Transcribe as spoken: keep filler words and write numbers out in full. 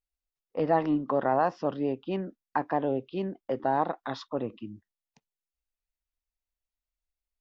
Eraginkorra da zorriekin, akaroekin eta har askorekin.